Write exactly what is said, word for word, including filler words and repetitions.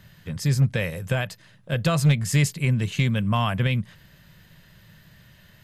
isn't there, that uh, doesn't exist in the human mind? I mean,